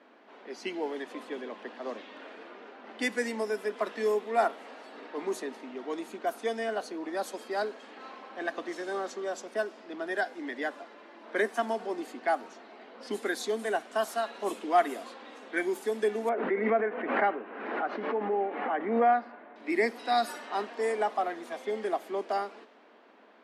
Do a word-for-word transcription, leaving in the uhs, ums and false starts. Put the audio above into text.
exiguo beneficio de los pescadores. ¿Qué pedimos desde el Partido Popular? Pues muy sencillo, bonificaciones a la seguridad social, en las cotizaciones de la seguridad social de manera inmediata, préstamos bonificados, supresión de las tasas portuarias, reducción del I V A del pescado, así como ayudas directas ante la paralización de la flota